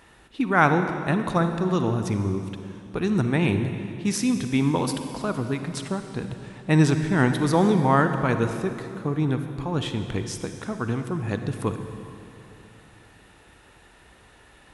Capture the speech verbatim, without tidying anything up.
He rattled and clanked a little as he moved, but in the main he seemed to be most cleverly constructed, and his appearance was only marred by the thick coating of polishing paste that covered him from head to foot.